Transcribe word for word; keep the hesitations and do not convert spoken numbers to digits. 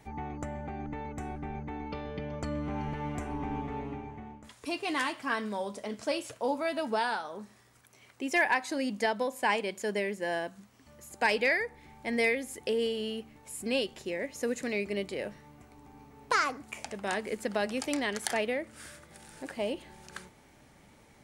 Pick an icon mold and place over the well. These are actually double-sided, so there's a spider and there's a snake here. So which one are you gonna do? Bug. The bug? It's a bug, you think, not a spider? Okay.